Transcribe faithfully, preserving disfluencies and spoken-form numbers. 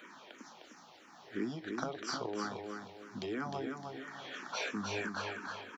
Вид корцовый, белый снег.